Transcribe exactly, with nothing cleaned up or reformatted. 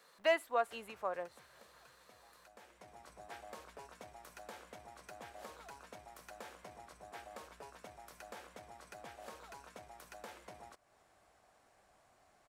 This was easy for us.